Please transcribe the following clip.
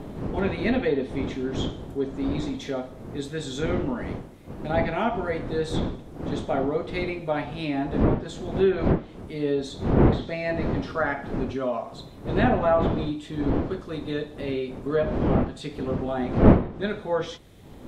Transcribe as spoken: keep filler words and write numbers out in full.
One of the innovative features with the EasyChuck is this zoom ring. And I can operate this just by rotating by hand, and what this will do is expand and contract the jaws. And that allows me to quickly get a grip on a particular blank. Then of course,